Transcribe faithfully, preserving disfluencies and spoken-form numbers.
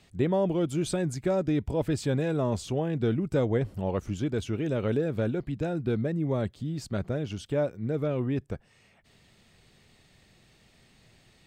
Des membres du syndicat des professionnels en soins de l'Outaouais ont refusé d'assurer la relève à l'hôpital de Maniwaki ce matin jusqu'à neuf heures zéro huit.